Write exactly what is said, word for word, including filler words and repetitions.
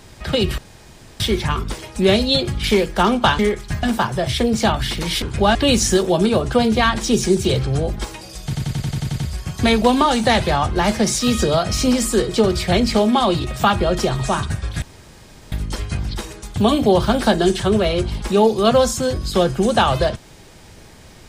退出市场，原因是港版法的生效时事关。对此，我们有专家进行解读。美国贸易代表莱特希泽星期四就全球贸易发表讲话。蒙古很可能成为由俄罗斯所主导的